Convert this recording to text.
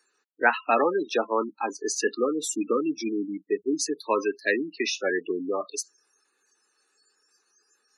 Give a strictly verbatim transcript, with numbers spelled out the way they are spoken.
رهبران جهان از استقلال سودان جنوبی به حیث تازه‌ترین کشور دنیا است.